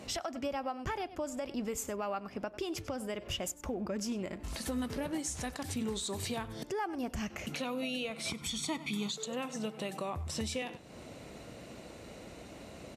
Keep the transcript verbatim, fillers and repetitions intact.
że odbierałam parę pozder i wysyłałam chyba pięć pozder przez pół godziny. Czy to naprawdę jest taka filozofia? Dla mnie tak. Chloe, jak się przyczepi jeszcze raz do tego, w sensie...